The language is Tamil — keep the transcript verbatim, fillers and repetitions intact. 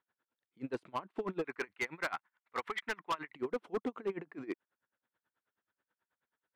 இந்த ஸ்மார்ட் போன்ல இருக்கிற கேமரா ப்ரொஃபஷனல் குவாலிட்டியோட போட்டோக்களை எடுக்குது.